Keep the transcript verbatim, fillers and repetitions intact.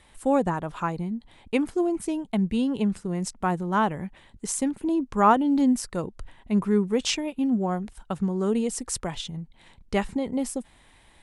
For that of Haydn, influencing and being influenced by the latter, the symphony broadened in scope and grew richer in warmth of melodious expression, definiteness of